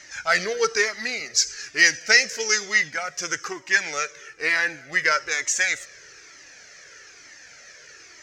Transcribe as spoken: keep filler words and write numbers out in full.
I know what that means. And thankfully we got to the Cook Inlet and we got back safe.